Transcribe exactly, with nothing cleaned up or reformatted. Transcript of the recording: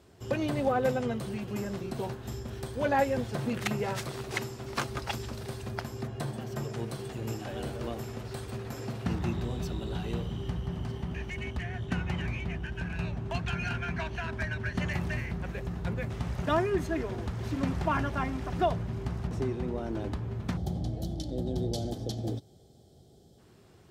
Paniniwala lang ng tribo yan dito. Wala yan sa Biblia. Nasa loob yung dalawa. Hindi doon sa malayo. Tinitiis namin ang init na tao. Huwag kang lamang kausapin ng presidente. Ande, ande. Dahil sa'yo, sinumpa na tayong tatlo. Kasi liwanag. Yan yung liwanag sa puso.